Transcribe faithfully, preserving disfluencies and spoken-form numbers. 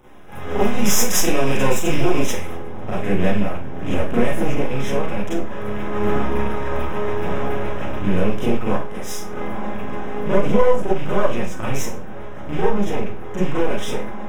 Only six kilometers to Lubice. Remember, your breath is getting shorter too. Milky Gorgeous. But here's the gorgeous icing. Lubice to Gorakshep.